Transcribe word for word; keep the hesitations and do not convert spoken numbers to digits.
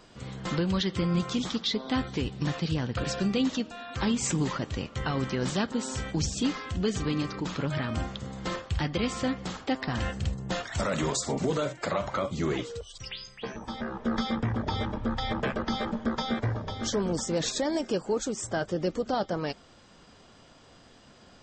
Ви можете не тільки читати матеріали кореспондентів, а й слухати аудіозапис усіх без винятку програм. Адреса така: радіосвобода крапка ю а. Чому священники хочуть стати депутатами?